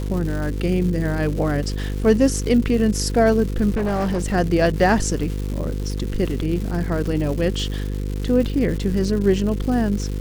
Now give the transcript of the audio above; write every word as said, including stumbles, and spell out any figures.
corner, our game there, I warrant, for this impudent Scarlet Pimpernel has had the audacity, or the stupidity, I hardly know which, to adhere to his original plans.